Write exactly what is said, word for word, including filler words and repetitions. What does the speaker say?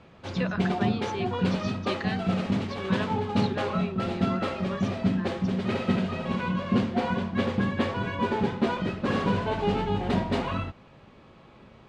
bityo akaba yizeye ko iki kigega kimara kuzura uyu muyoboro umaze kurangira.